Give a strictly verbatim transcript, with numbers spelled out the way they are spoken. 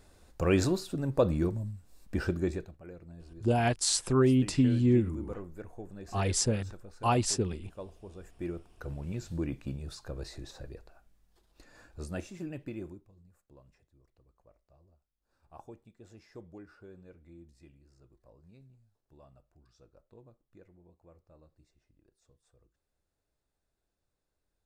Производственным подъемом, пишет газета «Полярная звезда». That's three to you, I said icily. Колхоза вперед коммунист Бурякиневского сельсовета. Значительно перевыполнив план четвертого квартала, охотники с еще большей энергией взялись за выполнение плана пуш-заготовок первого квартала тысяча девятьсот сорок.